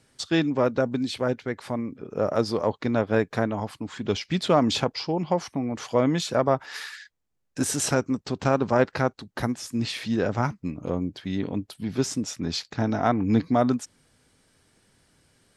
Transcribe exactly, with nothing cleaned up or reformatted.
reden, weil da bin ich weit weg von, also auch generell keine Hoffnung für das Spiel zu haben. Ich habe schon Hoffnung und freue mich, aber es ist halt eine totale Wildcard, du kannst nicht viel erwarten irgendwie und wir wissen es nicht, keine Ahnung. Nick Mullins